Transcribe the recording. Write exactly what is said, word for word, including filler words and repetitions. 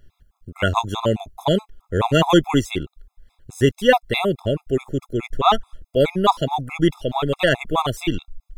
গ্ৰাহকজনৰ মুখখন ৰঙা হৈ পৰিছিল। যেতিয়া তেওঁ ধন পৰিশোধ কৰি থোৱা পণ্য সামগ্ৰীবিধ সময়মতে আহি পোৱা নাছিল,